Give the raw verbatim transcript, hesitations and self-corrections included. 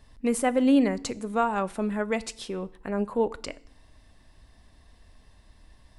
Miss Evelina took the vial from her reticule and uncorked it.